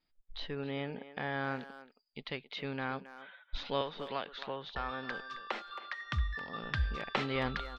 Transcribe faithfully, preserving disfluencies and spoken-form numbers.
tune in and you take tune out. Slow, so it like slows down in the uh, yeah in the end.